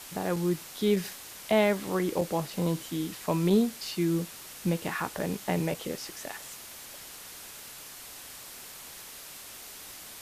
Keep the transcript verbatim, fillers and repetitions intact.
that I would give every opportunity for me to make it happen and make it a success.